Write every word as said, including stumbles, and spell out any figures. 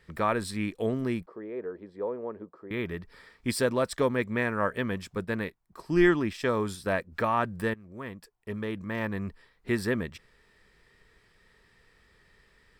God is the only creator. He's the only one who created. He said, let's go make man in our image, but then it clearly shows that God then went and made man in his image.